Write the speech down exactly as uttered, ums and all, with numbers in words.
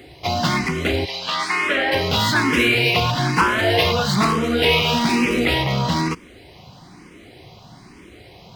Someday I was lonely.